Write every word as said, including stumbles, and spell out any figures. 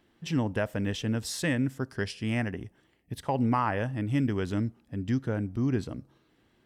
original definition of sin for Christianity. It's called Maya in Hinduism and Dukkha in Buddhism.